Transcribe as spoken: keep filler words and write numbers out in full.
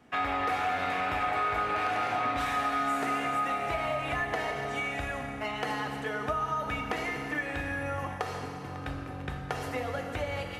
Still a dick